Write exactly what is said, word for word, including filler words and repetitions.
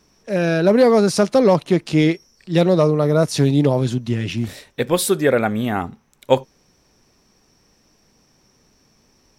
Eh, la prima cosa che salta all'occhio è che gli hanno dato una gradazione di nove su dieci. E posso dire la mia?